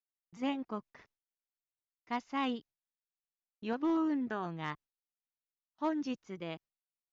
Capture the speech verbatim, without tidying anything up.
全国火災予防運動が本日で